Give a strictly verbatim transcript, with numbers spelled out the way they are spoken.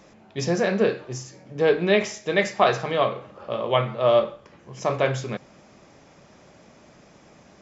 it hasn't ended is the next the next part is coming out uh one uh sometime soon